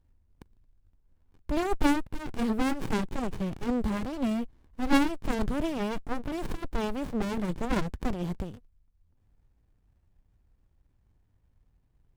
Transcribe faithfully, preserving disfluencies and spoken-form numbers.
પ્લેબેકના અહેવાલ સાચો છે એમ ધારીને રાય ચૌધરીએ ઓગણીસો ત્રેવીસમાં રજૂઆત કરી હતી.